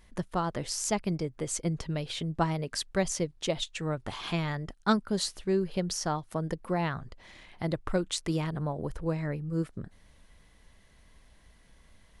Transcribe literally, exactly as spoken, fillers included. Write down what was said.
The father seconded this intimation by an expressive gesture of the hand. Uncas threw himself on the ground and approached the animal with wary movement.